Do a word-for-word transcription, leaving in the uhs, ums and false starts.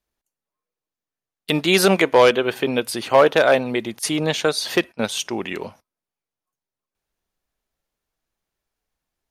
In diesem Gebäude befindet sich heute ein medizinisches Fitnessstudio.